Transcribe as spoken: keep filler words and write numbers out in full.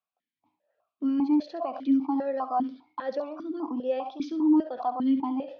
বয়োজ্যেষ্ঠ ব্যক্তিসকলৰ লগত আজৰি সময় উলিয়াই কিছু সময় কটাবলৈ পালে